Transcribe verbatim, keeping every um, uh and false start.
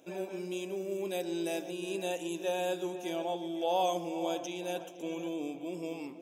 المؤمنون الذين إذا ذكر الله وجلت قلوبهم